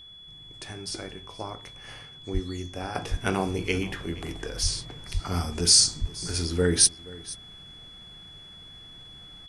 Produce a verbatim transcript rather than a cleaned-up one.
ten-sided clock, we read that, and on the eight we read this. Uh, this this is very